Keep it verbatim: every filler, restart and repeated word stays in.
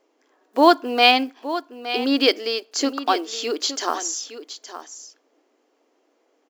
Both men immediately took on huge tasks.